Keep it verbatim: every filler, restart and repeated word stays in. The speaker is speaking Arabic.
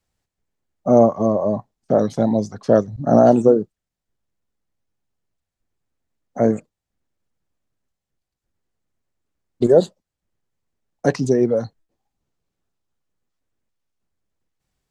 اه اه اه فعلا فاهم قصدك فعلا. انا انا زيك. ايوه. بجد؟ اكل زي ايه بقى؟